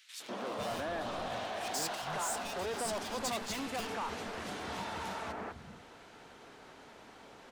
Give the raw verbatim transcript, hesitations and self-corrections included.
スピードからね、内かそれとも外のチェンジアップか。